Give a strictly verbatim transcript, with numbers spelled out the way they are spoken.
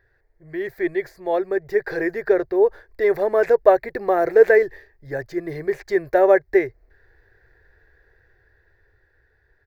मी Phoenix मॉलमध्ये खरेदी करतो तेव्हा माझं पाकीट मारलं जाईल याची नेहमीच चिंता वाटते.